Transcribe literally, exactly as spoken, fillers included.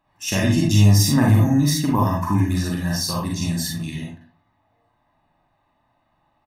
شریک جنسی مگه اون نیست که با هم پول میذارین از ساق جنسی میگیرین؟